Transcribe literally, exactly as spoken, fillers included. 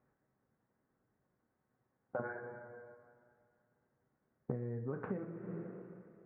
Evet. Ee, bakayım.